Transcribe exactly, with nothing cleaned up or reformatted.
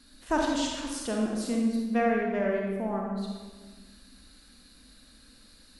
Fetish custom assumes very varying forms.